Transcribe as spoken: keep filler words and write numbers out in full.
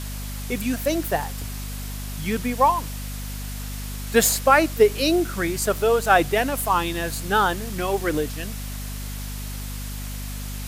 If you think that, you'd be wrong. Despite the increase of those identifying as none, no religion,